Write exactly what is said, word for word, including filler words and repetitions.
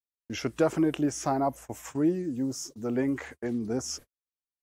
You should definitely sign up for free. Use the link in this